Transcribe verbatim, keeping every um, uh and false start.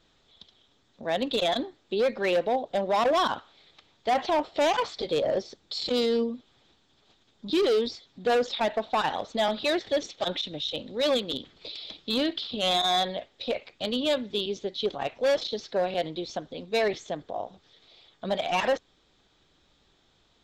run again, be agreeable, and voila. That's how fast it is to use those type of files. Now here's this function machine, really neat. You can pick any of these that you like. Let's just go ahead and do something very simple. I'm going to add a